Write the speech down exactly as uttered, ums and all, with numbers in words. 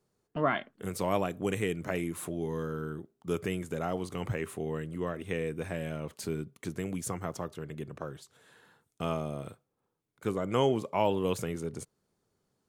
Right. And so I like went ahead and paid for the things that I was going to pay for. And you already had to have to, because then we somehow talked her into getting a purse. Uh, because I know it was all of those things at the